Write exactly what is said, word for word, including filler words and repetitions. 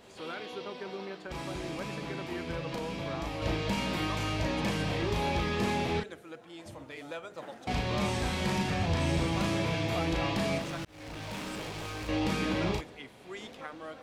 So that is the Nokia Lumia ten twenty. When is it going to be available for in the Philippines from the eleventh of October. With a free camera.